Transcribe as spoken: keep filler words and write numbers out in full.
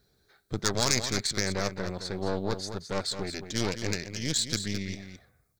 But they're wanting to expand out there, and they'll say, well, what's the best way to do it? And it used to be